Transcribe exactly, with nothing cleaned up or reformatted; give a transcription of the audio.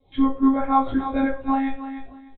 To approve a house or Senate plan,